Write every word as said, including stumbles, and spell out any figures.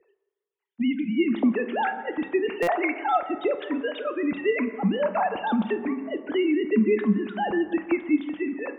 Vi vil i en konkurrencesystem særlige krav til jobs og organisering fra medarbejdersammensætning at drive den virksomhedsrettede beskæftigelsesindsats.